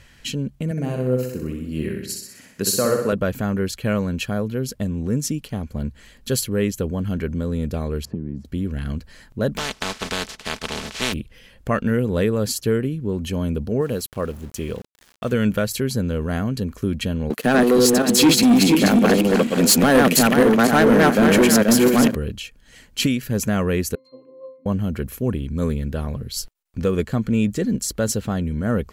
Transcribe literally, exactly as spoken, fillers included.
in a matter of three years. The startup, led by founders Carolyn Childers and Lindsay Kaplan, just raised a one hundred million dollars Series B round, led by Alphabet Capital G. Partner Layla Sturdy will join the board as part of the deal. Other investors in the round include General Catalyst, G T E Capital, Inspired Capital, Primary Ventures, and Bridge. Chief has now raised a total of one hundred forty million dollars. Though the company didn't specify numerically